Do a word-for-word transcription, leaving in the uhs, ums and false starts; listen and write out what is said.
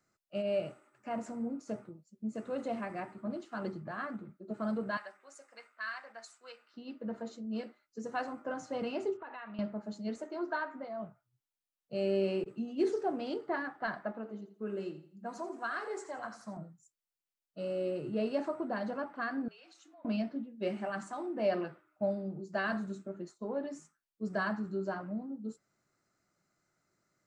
É, cara, são muitos setores. Você tem setor de R H, que quando a gente fala de dado, eu estou falando do dado da tua secretária, da sua equipe, da faxineira. Se você faz uma transferência de pagamento para a faxineira, você tem os dados dela. É, e isso também está tá, tá protegido por lei. Então, são várias relações. É, e aí, a faculdade está neste momento de ver a relação dela com os dados dos professores, os dados dos alunos, dos